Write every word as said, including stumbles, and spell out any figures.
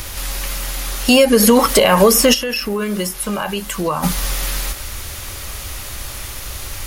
Hier besuchte er russische Schulen bis zum Abitur.